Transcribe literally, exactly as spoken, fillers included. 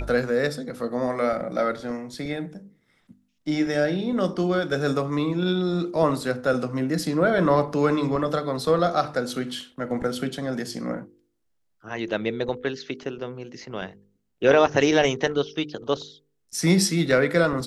tres D S, que fue como la, la versión siguiente. Y de ahí no tuve, desde el dos mil once hasta el dos mil diecinueve, no tuve ninguna otra consola hasta el Switch. Me compré el Switch en el diecinueve. Ah, yo también me compré el Switch el dos mil diecinueve. Y ahora va a salir la Nintendo Switch dos. Sí, sí, ya vi que la anunció.